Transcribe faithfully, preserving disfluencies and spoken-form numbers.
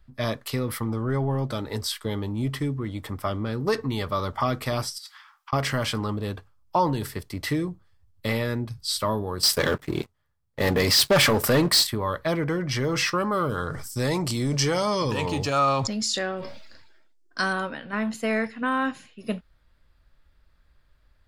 at Caleb from the Real World on Instagram and YouTube, where you can find my litany of other podcasts, Hot Trash Unlimited, All New fifty-two, and Star Wars Therapy. And a special thanks to our editor, Joe Schrimmer. Thank you, Joe. Thank you, Joe. Thanks, Joe. Um, and I'm Sarah Knopf. You can